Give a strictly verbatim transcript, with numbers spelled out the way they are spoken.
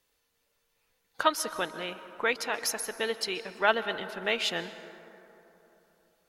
Consequently, greater accessibility of relevant information